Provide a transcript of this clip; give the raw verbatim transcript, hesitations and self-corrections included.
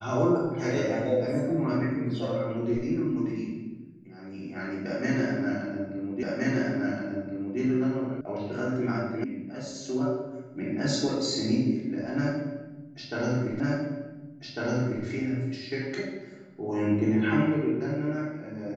هاقول لك حاجة، يعني الأماكن وأماكن بصراحة، مديرين ومديرين. يعني يعني بأمانة أنا أنا المدير بأمانة أنا أنا المدير اللي أنا رُحت أو اشتغلت مع الteam من أسوأ من أسوأ السنين اللي أنا اشتغلت فيها اشتغلت فيها في الشركة. ويمكن الحمد لله إن أنا آآ